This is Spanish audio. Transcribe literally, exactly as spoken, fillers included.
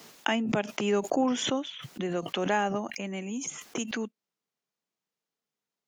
Ha impartido cursos de doctorado en el Institut